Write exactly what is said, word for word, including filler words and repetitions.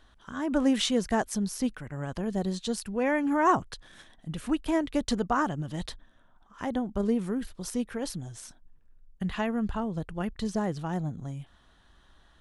I believe she has got some secret or other that is just wearing her out, and if we can't get to the bottom of it, I don't believe Ruth will see Christmas." And Hiram Powlett wiped his eyes violently.